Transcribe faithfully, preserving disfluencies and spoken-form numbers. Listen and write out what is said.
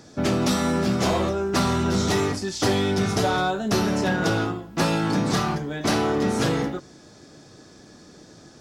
All along the streets, a stranger's filing in the town.